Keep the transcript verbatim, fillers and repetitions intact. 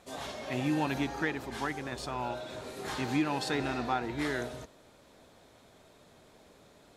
and you want to get credit for breaking that song, if you don't say nothing about it here,